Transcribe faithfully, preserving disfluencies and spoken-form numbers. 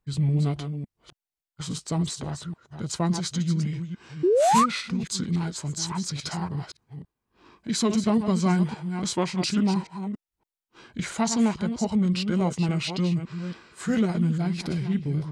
diesen Monat. Es ist Samstag, der zwanzigster Juli. Vier Stürze innerhalb von zwanzig Tagen. Ich sollte dankbar sein, es war schon schlimmer. Ich fasse nach der pochenden Stelle auf meiner Stirn, fühle eine leichte Erhebung.